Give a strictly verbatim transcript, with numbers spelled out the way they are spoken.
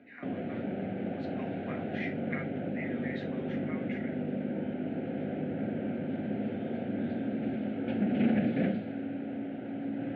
However, was Old Welsh and the earliest Welsh poetry.